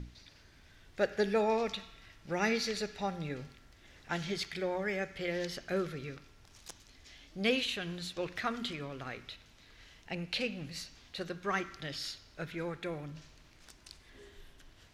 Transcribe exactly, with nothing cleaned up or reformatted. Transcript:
But the Lord rises upon you, and his glory appears over you. Nations will come to your light, and kings to the brightness of your dawn.